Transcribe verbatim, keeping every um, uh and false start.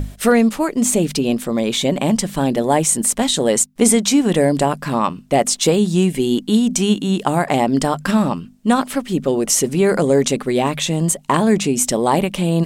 For important safety information and to find a licensed specialist, visit Juvederm dot com. That's J U V E D E R M dot com. Not for people with severe allergic reactions, allergies to lidocaine,